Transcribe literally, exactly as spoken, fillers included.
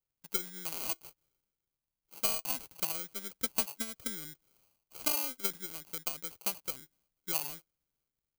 does not start off scholars of his professional opinion. So, what do you answer about this question? Why?